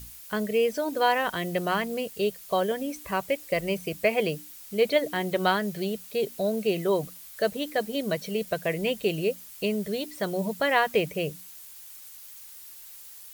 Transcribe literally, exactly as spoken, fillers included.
अंग्रेजों द्वारा अंडमान में एक कॉलोनी स्थापित करने से पहले लिटिल अंडमान द्वीप के ओंगे लोग कभी कभी मछली पकड़ने के लिए इन द्वीप समूह पर आते थे।